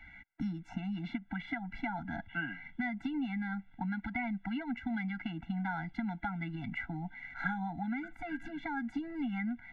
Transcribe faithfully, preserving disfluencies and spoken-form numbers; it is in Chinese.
以前也是不售票的。是。那今年呢，我们不但不用出门就可以听到这么棒的演出。好，我们再介绍今年